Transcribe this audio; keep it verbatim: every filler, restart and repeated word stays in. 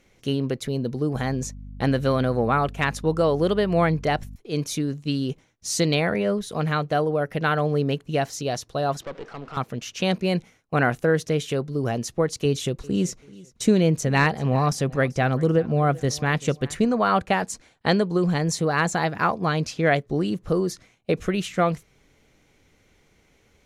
game between the Blue Hens and the Villanova Wildcats. We'll go a little bit more in depth into the scenarios on how Delaware could not only make the F C S playoffs, but become conference champion on our Thursday show, Blue Hen Sports Gauge. So please tune into that, and we'll also break down a little bit more of this matchup between the Wildcats and the Blue Hens, who, as I've outlined here, I believe pose a pretty strong